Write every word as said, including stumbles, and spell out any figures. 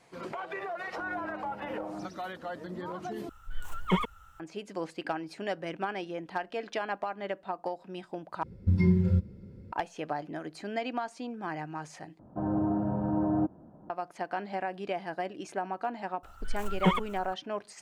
Նկարեք այդ ընկերոջի Անցից ոստիկանությունը բերման է ենթարկել ճանապարհները փակող մի խումբ Այս եւ այլ նորությունների մասին մանրամասն Հավաքական հերագիր է հղել իսլամական հեղափոխության գերագույն առաջնորդ